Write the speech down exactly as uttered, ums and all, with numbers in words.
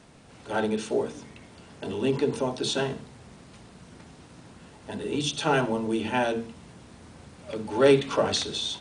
guiding it forth. And Lincoln thought the same. And each time when we had a great crisis,